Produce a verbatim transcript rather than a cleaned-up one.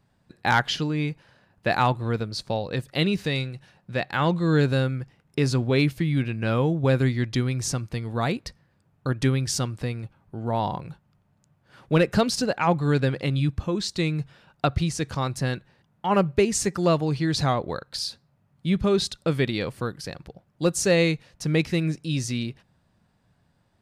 actually the algorithm's fault. If anything, the algorithm is a way for you to know whether you're doing something right or doing something wrong. When it comes to the algorithm and you posting a piece of content, on a basic level, here's how it works. You post a video, for example. Let's say, to make things easy,